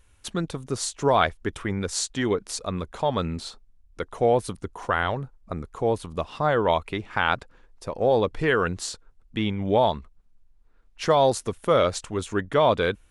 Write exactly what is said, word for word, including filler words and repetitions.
of the strife between the Stuarts and the Commons, the cause of the Crown and the cause of the hierarchy had, to all appearance, been won. Charles the First was regarded